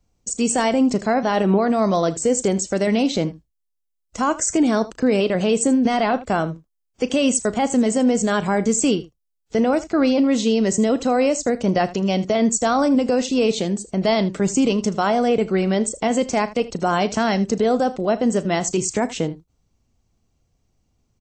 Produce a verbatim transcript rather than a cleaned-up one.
deciding to carve out a more normal existence for their nation. Talks can help create or hasten that outcome. The case for pessimism is not hard to see. The North Korean regime is notorious for conducting and then stalling negotiations, and then proceeding to violate agreements as a tactic to buy time to build up weapons of mass destruction.